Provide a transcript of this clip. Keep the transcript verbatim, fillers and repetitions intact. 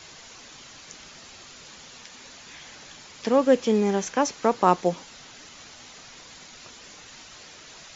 Трогательный рассказ про папу.